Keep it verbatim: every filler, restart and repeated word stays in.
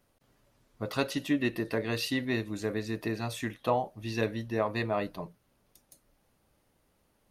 Votre attitude était agressive et vous avez été insultant vis-à-vis d'Hervé Mariton.